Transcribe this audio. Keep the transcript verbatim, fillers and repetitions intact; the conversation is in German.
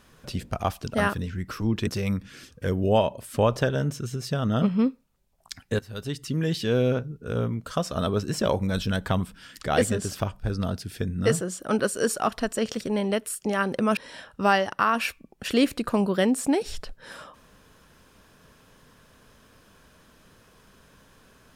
tief behaftet ja. an, finde ich. Recruiting, äh, War for Talents ist es ja, ne? Mhm. Das hört sich ziemlich äh, äh, krass an, aber es ist ja auch ein ganz schöner Kampf, geeignetes Fachpersonal zu finden. Ne? Ist es. Und es ist auch tatsächlich in den letzten Jahren immer, weil A, sch- schläft die Konkurrenz nicht.